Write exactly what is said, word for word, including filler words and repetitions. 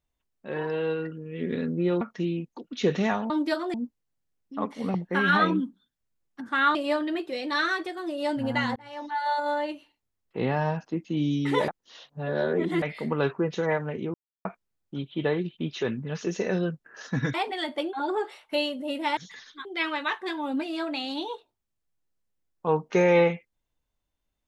Ờ, người yêu thì cũng chuyển theo, Không, chưa có người nó cũng là một cái hay. không không người yêu nên mới chuyển nó, chứ có người yêu thì người ta À, ở đây ông ơi. thế à, thế thì ờ, anh có một lời khuyên cho em là yêu thì khi đấy khi chuyển thì nó sẽ dễ hơn. Thế nên là tính ừ, thì thì thế ra ngoài Bắc thêm rồi mới yêu nè. Ok,